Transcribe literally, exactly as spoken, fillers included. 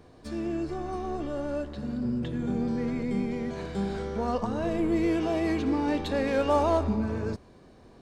Is all attend to me while I relate my tale of